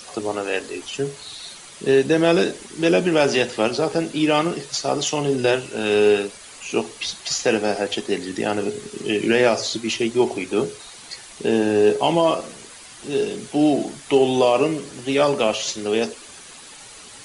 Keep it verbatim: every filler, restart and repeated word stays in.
bana verdiyi üçün. E, deməli, belə bir vəziyyət var. Zaten İranın iqtisadı son illər e, çox pis, pis tərəfə hərəkət edirdi. Yəni, e, ürək açıcı bir şey yox idi. E, amma e, bu dolların real qarşısında və ya